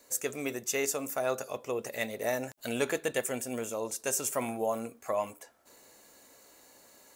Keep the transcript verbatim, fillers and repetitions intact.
It's giving me the JSON file to upload to N eight N, and look at the difference in results. This is from one prompt.